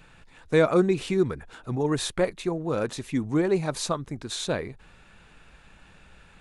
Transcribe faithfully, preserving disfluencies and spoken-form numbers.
They are only human and will respect your words if you really have something to say.